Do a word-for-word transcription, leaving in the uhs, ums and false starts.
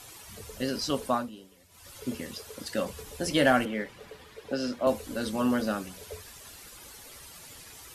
Is it so foggy in here? Who cares? Let's go. Let's get out of here. This is oh, there's one more zombie.